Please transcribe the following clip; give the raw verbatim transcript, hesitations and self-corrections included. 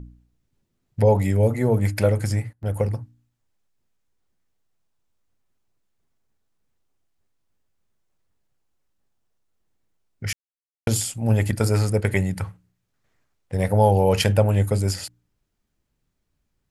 Boggy, Boggy, Boggy, claro que sí, me acuerdo. Ush, esos muñequitos de esos de pequeñito. Tenía como ochenta muñecos de esos.